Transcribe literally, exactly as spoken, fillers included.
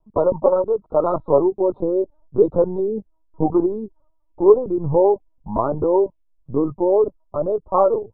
પરંપરાગત કલા સ્વરૂપો છે રેખનની, ફુગડી, કોળી ડિન્હો, માંડો, દુલપોડ અને ફાળો.